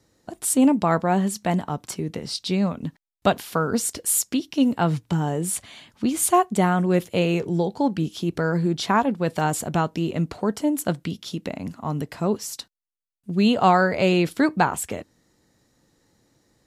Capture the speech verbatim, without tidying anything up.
what Santa Barbara has been up to this June. But first, speaking of buzz, we sat down with a local beekeeper who chatted with us about the importance of beekeeping on the coast. We are a fruit basket.